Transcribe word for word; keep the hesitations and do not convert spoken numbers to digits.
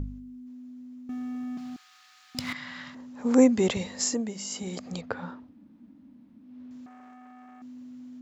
выбери собеседника